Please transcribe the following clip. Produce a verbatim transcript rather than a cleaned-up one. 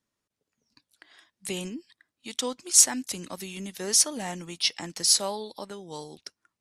Then, you taught me something of a universal language and the soul of the world.